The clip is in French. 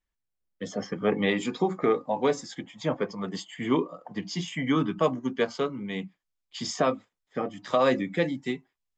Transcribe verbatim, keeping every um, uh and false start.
Mais ça, c'est vrai. Mais je trouve que, en vrai, c'est ce que tu dis, en fait. On a des studios, des petits studios de pas beaucoup de personnes, mais qui savent faire du travail de qualité.